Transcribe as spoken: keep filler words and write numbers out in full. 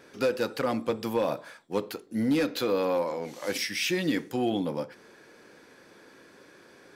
Дать от Трампа два. Вот нет ощущения полного.